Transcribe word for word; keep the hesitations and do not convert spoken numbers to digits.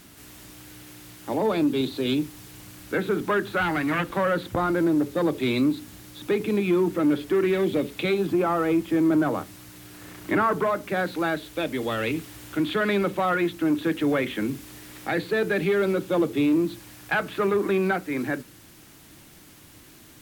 Hello, N B C. This is Bert Salin, your correspondent in the Philippines, speaking to you from the studios of K Z R H in Manila. In our broadcast last February concerning the Far Eastern situation, I said that here in the Philippines, absolutely nothing had